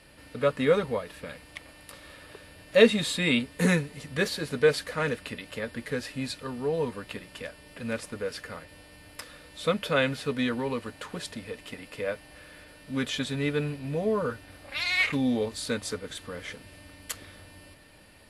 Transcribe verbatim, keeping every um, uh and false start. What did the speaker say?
about the other white fang. As you see, this is the best kind of kitty cat because he's a rollover kitty cat, and that's the best kind. Sometimes he'll be a rollover twisty head kitty cat, which is an even more cool sense of expression.